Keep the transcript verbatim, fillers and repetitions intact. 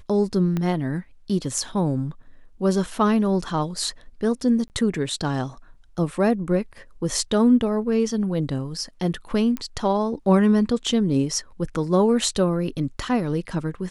Oldham Manor, Edith's home, was a fine old house built in the Tudor style, of red brick with stone doorways and windows and quaint, tall, ornamental chimneys with the lower story entirely covered with